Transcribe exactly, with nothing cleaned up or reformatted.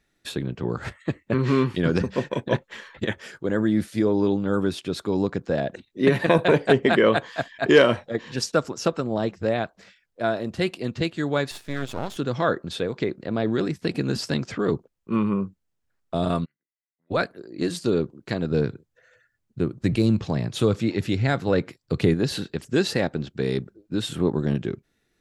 signature. Mm-hmm. You know, the, yeah. Whenever you feel a little nervous, just go look at that. Yeah, there you go. Yeah, just stuff, something like that, uh, and take and take your wife's fears also to heart, and say, okay, am I really thinking this thing through? Mm-hmm. Um, what is the kind of the the the game plan? So if you if you have like, okay, this is if this happens, babe, this is what we're going to do.